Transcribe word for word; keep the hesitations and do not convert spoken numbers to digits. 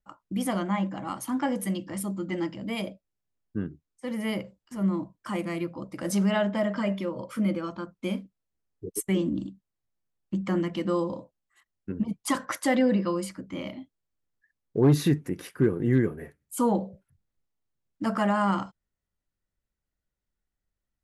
ビザがないからさんかげつにいっかい外出なきゃで、うん、それでその海外旅行っていうかジブラルタル海峡を船で渡ってスペインに行ったんだけど、うん、めちゃくちゃ料理が美味しくて。美味しいって聞くよ、言うよね。そう。だから